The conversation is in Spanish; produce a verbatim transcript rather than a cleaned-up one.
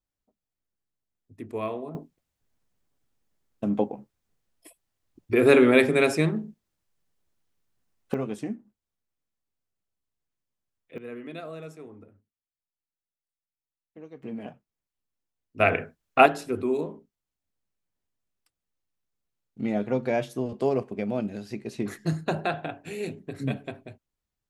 Tipo agua. Tampoco. ¿Desde la primera generación? Creo que sí. ¿Es de la primera o de la segunda? Creo que primera. Dale. H lo tuvo. Mira, creo que Ash tuvo todos los Pokémones, así que sí.